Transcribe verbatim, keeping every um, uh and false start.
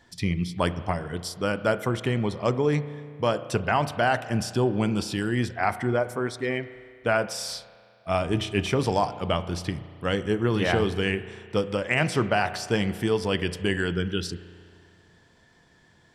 teams like the Pirates. That that first game was ugly, but to bounce back and still win the series after that first game, that's uh, it, it shows a lot about this team, right? It really yeah. shows they the the answer backs thing feels like it's bigger than just a